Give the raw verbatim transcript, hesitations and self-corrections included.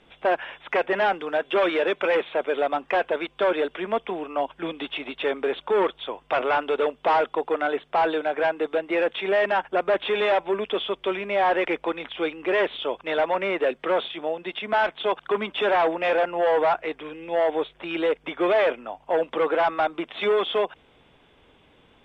sta scatenando una gioia repressa per la mancata vittoria al primo turno l'undici dicembre scorso. Parlando da un palco con alle spalle una grande bandiera cilena, la Bachelet ha voluto sottolineare che con il suo ingresso nella moneda il prossimo undici marzo comincerà un'era nuova ed un nuovo stile di governo. Ho un programma ambizioso